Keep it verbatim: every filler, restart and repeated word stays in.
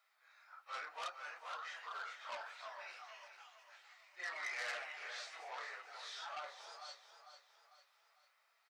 But it when it first first talked to me, then we had this story of the disciples.